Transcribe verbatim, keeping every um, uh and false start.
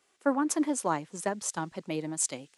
For once in his life, Zeb Stump had made a mistake.